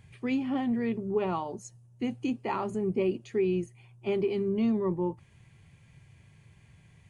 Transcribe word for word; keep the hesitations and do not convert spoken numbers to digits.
three hundred wells, fifty thousand date trees, and innumerable